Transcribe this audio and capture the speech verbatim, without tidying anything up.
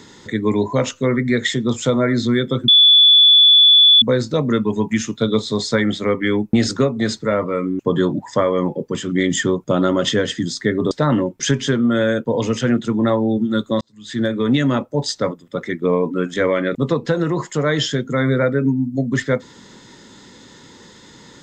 takiego ruchu, aczkolwiek jak się go przeanalizuje, to chyba jest dobry, bo w obliczu tego, co Sejm zrobił niezgodnie z prawem, podjął uchwałę o pociągnięciu pana Macieja Świrskiego do stanu. Przy czym po orzeczeniu Trybunału Konstytucyjnego nie ma podstaw do takiego działania. No to ten ruch wczorajszy Krajowej Rady mógłby świadczyć